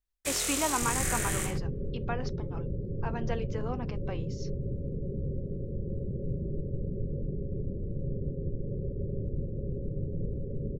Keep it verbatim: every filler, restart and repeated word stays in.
És filla de mare camerunesa i pare espanyol, evangelitzador en aquest país.